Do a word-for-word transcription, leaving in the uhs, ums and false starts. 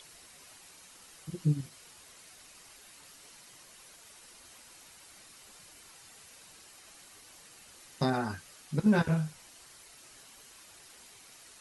Mhm. Nah, benar.